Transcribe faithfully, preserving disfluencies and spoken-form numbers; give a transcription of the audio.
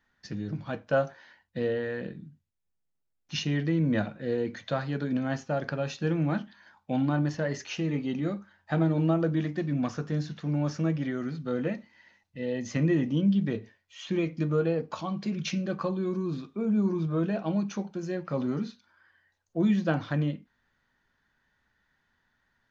seviyorum. Hatta e, Eskişehir'deyim ya, e, Kütahya'da üniversite arkadaşlarım var. Onlar mesela Eskişehir'e geliyor. Hemen onlarla birlikte bir masa tenisi turnuvasına giriyoruz böyle. E, senin de dediğin gibi sürekli böyle kan ter içinde kalıyoruz, ölüyoruz böyle ama çok da zevk alıyoruz. O yüzden hani